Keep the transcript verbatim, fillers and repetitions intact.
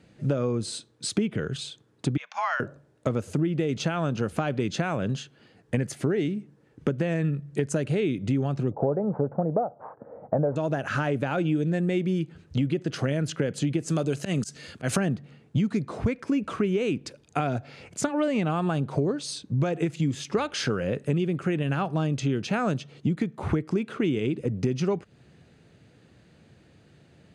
those speakers to be a part of a three-day challenge or a five-day challenge, and it's free, but then it's like, hey, do you want the recording for twenty bucks? And there's all that high value, and then maybe you get the transcripts or you get some other things. My friend, you could quickly create, uh, it's not really an online course, but if you structure it and even create an outline to your challenge, you could quickly create a digital